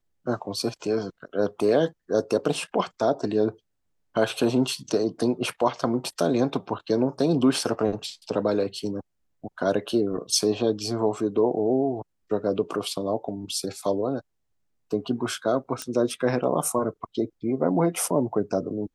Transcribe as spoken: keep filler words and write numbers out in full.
Ah, com certeza, cara. Até, até para exportar, tá ligado? Acho que a gente tem, tem- exporta muito talento, porque não tem indústria pra gente trabalhar aqui, né? O cara que seja desenvolvedor ou jogador profissional, como você falou, né? Tem que buscar a oportunidade de carreira lá fora, porque aqui vai morrer de fome, coitado.